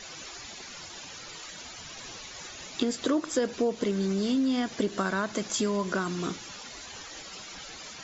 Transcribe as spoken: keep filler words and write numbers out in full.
Инструкция по применению препарата тиогамма.